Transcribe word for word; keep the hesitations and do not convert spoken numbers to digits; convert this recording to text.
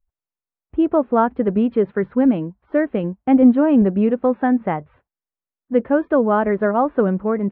People flock to the beaches for swimming, surfing, and enjoying the beautiful sunsets. The coastal waters are also important